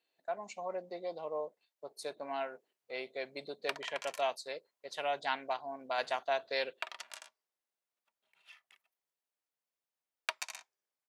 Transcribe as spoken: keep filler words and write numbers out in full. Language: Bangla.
কারণ শহরের দিকে ধরো হচ্ছে তোমার এই বিদ্যুতের বিষয়টা তো আছে, এছাড়া যানবাহন বা যাতায়াতের